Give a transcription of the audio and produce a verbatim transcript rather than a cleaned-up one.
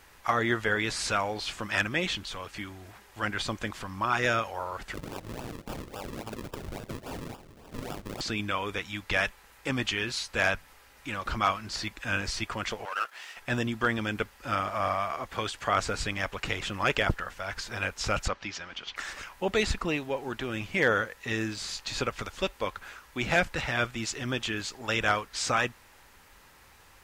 are your various cells from animation. So if you render something from Maya or through, you know that you get images that you know come out in, se- in a sequential order, and then you bring them into uh, a post-processing application like After Effects, and it sets up these images. Well, basically what we're doing here is to set up for the flipbook, we have to have these images laid out side